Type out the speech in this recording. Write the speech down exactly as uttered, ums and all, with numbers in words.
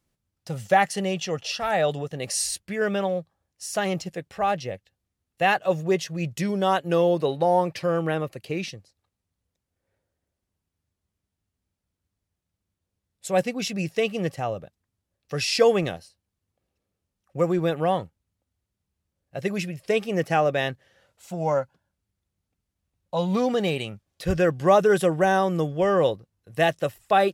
to vaccinate your child with an experimental scientific project, that of which we do not know the long-term ramifications. So I think we should be thanking the Taliban for showing us where we went wrong. I think we should be thanking the Taliban for illuminating to their brothers around the world that the fight